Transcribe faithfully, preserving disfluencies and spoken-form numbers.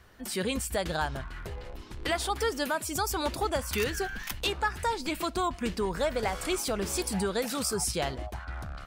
sur Instagram. La chanteuse de vingt-six ans se montre audacieuse et partage des photos plutôt révélatrices sur le site de réseau social.